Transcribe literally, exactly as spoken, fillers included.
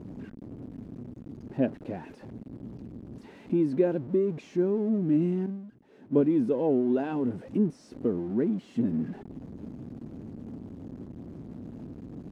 Hellcat. He's got a big show, man, but he's all out of inspiration.